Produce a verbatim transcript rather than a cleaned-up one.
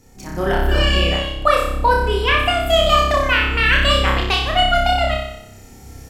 Echando la flojera. Pues podrías decirle a tu mamá que el noventa y nueve punto nueve.